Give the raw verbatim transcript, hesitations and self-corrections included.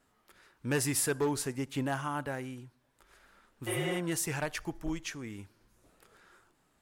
Mezi sebou se děti nehádají, vzájemně si hračku půjčují.